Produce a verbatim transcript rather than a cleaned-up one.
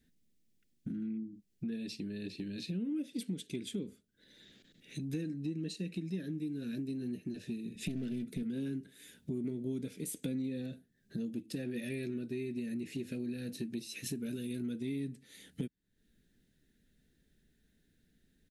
مم، ماشي ماشي ماشي، هو ما فيش مشكل. شوف، دي, دي المشاكل دي عندنا عندنا نحن في في المغرب كمان، وموجودة في إسبانيا. لو بتتابع ريال مدريد، يعني في فاولات بتحسب على ريال مدريد.